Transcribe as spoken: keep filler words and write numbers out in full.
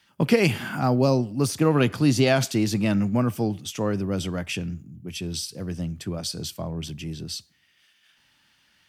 Okay, uh, well, let's get over to Ecclesiastes. Again, a wonderful story of the resurrection, which is everything to us as followers of Jesus.